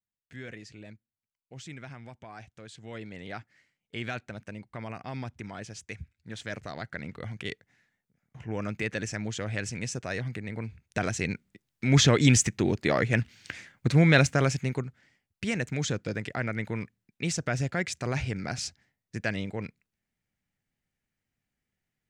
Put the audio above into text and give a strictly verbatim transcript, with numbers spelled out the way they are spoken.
pyörii silleen osin vähän vapaaehtoisvoimin ja ei välttämättä niin kuin kamalan ammattimaisesti, jos vertaa vaikka niin kuin johonkin luonnontieteelliseen museoon Helsingissä tai johonkin niin kuin tällaisiin museoinstituutioihin. Mutta mun mielestä tällaiset niin kuin pienet museot on jotenkin aina, niin kuin, niissä pääsee kaikista lähemmäs sitä niin kuin